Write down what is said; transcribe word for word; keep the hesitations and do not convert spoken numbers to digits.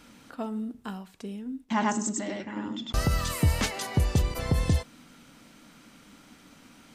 Komm auf dem Herzens Playground.